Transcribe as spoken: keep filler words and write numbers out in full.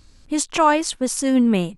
His choice was soon made.